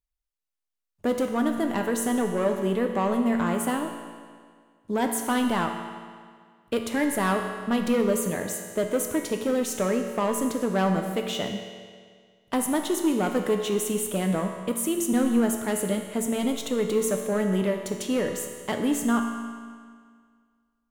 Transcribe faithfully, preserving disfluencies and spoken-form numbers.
But did one of them ever send a world leader bawling their eyes out? Let's find out. It turns out, my dear listeners, that this particular story falls into the realm of fiction. As much as we love a good juicy scandal, it seems no U S president has managed to reduce a foreign leader to tears, at least not